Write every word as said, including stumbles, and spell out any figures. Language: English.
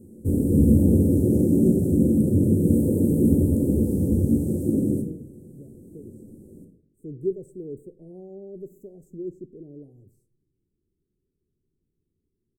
Forgive us, Lord, for all the false worship in our lives.